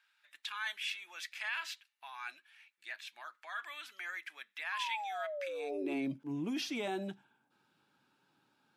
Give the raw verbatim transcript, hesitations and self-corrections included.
At the time she was cast on Get Smart, Barbara was married to a dashing European named Lucien